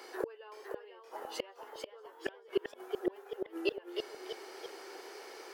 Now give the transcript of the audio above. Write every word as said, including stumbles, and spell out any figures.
Vuela otra vez, se hace, se hace,